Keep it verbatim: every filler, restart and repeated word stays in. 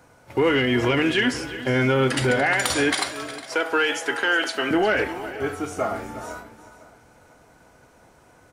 We're going to use lemon juice, and the, the acid separates the curds from the whey. It's a science.